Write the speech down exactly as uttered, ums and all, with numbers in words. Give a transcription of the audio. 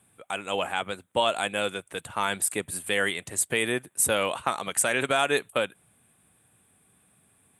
I don't know what happens, but I know that the time skip is very anticipated, so I'm excited about it, but